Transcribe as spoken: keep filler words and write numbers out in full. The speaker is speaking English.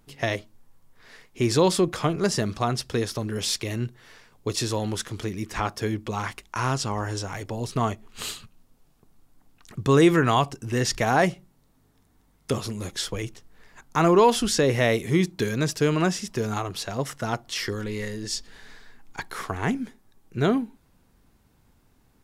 Okay. He's also countless implants placed under his skin, which is almost completely tattooed black, as are his eyeballs. Now, believe it or not, this guy doesn't look sweet. And I would also say, hey, who's doing this to him? Unless he's doing that himself, that surely is a crime. No?